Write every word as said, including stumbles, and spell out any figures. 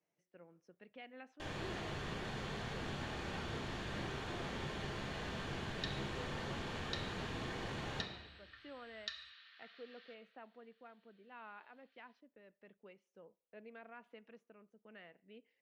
Stronzo, perché nella sua situazione è quello che sta un po' di qua, un po' di là. A me piace pe per questo. Rimarrà sempre stronzo con Harry.